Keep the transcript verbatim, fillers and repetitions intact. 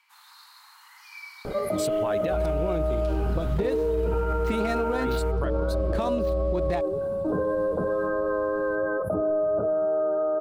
for supply depth and warranty. But this T-handle wrench comes with that.